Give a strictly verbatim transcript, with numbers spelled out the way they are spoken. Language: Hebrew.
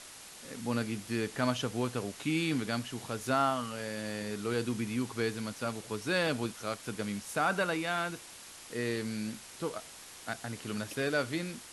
בוא נגיד, כמה שבועות ארוכים, וגם כשהוא חזר, לא ידעו בדיוק באיזה מצב הוא חוזר, והוא התחרה קצת גם עם סעד על היד. טוב, אני כאילו מנסה להבין